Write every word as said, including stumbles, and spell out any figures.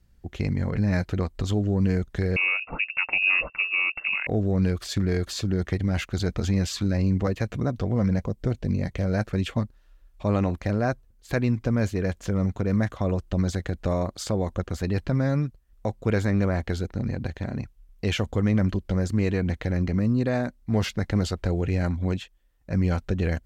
kémia, hogy lehet, hogy ott az óvónők, óvónők, szülők, szülők egymás között, az én szüleim, vagy hát nem tudom, valaminek ott történnie kellett, vagy így hallanom kellett. Szerintem ezért egyszerűen, amikor én meghallottam ezeket a szavakat az egyetemen, akkor ez engem elkezdett érdekelni. És akkor még nem tudtam, ez miért érdekel engem ennyire. Most nekem ez a teóriám, hogy emiatt a gyerek